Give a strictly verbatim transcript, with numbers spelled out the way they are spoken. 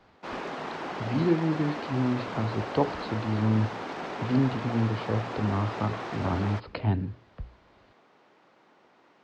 Widerügelt ging ich also doch zu diesem windigen Geschäftemacher namens Ken.